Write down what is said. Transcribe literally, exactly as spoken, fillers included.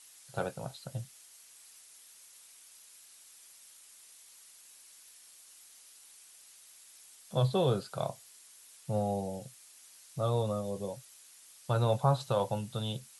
食べてましたね。あ、そうですか。おー、なるほど、なるほど。まあでもパスタは本当に